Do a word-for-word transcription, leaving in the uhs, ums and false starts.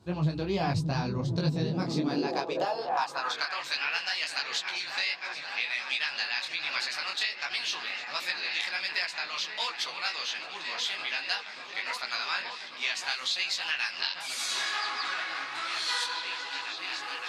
Tenemos en teoría hasta los trece de máxima en la capital, hasta los catorce en Aranda y hasta los quince en Miranda. Las mínimas esta noche también suben, lo hacen ligeramente hasta los ocho grados en Burgos y en Miranda, que no está nada mal, y hasta los seis en Aranda.